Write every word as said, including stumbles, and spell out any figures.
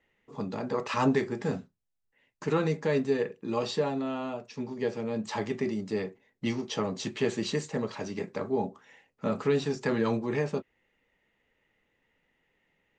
번도 안 되고 다 안 되거든. 그러니까 이제 러시아나 중국에서는 자기들이 이제 미국처럼 지피에스 시스템을 가지겠다고 어, 그런 시스템을 연구를 해서